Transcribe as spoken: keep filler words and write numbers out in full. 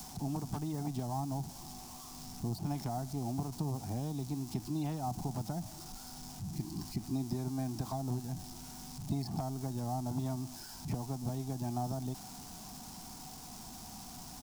उम्र पड़ी अभी जवान हो। तो उसने कहा कि उम्र तो है लेकिन कितनी है आपको पता है, कि, कितनी देर में इंतकाल हो जाए। तीस साल का जवान, अभी हम शौकत भाई का जनाजा ले